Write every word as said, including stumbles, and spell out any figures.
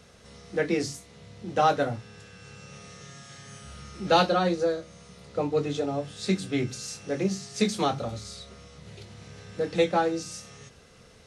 that is Dadra. Dadra is a composition of six beats, that is six matras. The Theka is